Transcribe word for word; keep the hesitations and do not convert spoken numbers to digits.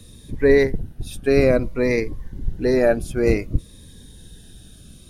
Spray, stray and pray, play and sway.